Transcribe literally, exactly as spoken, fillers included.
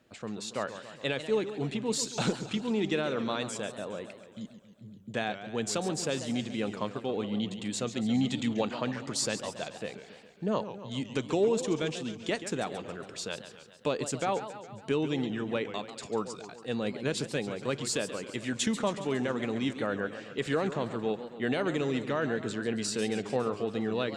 from the start. And I feel like when people people need to get out of their mindset that like that when someone says you need to be uncomfortable or you need to do something, you need to do one hundred percent of that thing. No, you, the goal is to eventually get to that one hundred percent, but it's about building your way up towards that. And like that's the thing, like like you said, like if you're too comfortable, you're never going to leave Gardner. If you're uncomfortable, you're never going to leave Gardner because you're going to be sitting in a corner holding your legs.